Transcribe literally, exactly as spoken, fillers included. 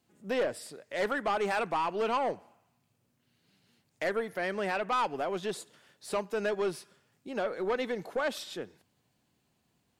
this. Everybody had a Bible at home. Every family had a Bible. That was just something that was, you know, it wasn't even questioned.